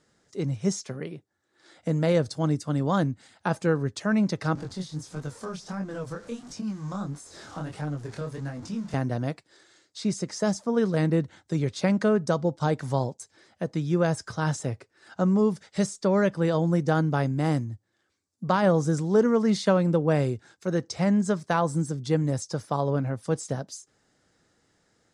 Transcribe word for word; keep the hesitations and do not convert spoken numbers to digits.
in history. In May of twenty twenty-one, after returning to competitions for the first time in over eighteen months on account of the COVID nineteen pandemic, she successfully landed the Yurchenko double pike vault at the U S Classic, a move historically only done by men. Biles is literally showing the way for the tens of thousands of gymnasts to follow in her footsteps.